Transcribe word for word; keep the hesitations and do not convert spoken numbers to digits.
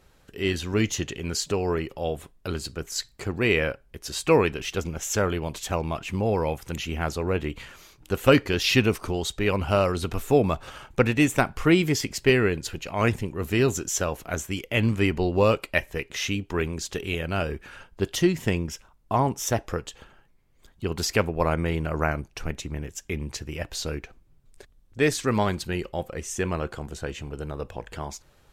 is rooted in the story of Elizabeth's career. It's a story that she doesn't necessarily want to tell much more of than she has already. The focus should, of course, be on her as a performer, but it is that previous experience which I think reveals itself as the enviable work ethic she brings to E and O. The two things aren't separate. You'll discover what I mean around twenty minutes into the episode. This reminds me of a similar conversation with another podcast.